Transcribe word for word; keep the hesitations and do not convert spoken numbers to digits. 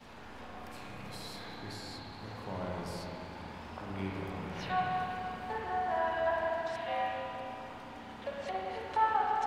This requires reading.